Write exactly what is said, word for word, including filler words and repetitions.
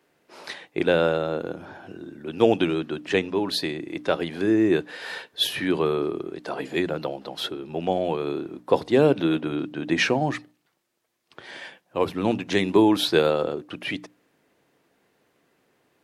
Et la, le nom de, de Jane Bowles est, est arrivé sur euh, est arrivé là dans, dans ce moment euh, cordial de, de, de d'échange. Alors le nom de Jane Bowles a tout de suite